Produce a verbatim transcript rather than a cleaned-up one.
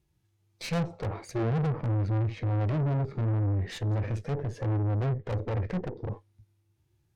Часто свій одяг вони змащували різними фарбами, щоб захиститися від води та зберегти тепло.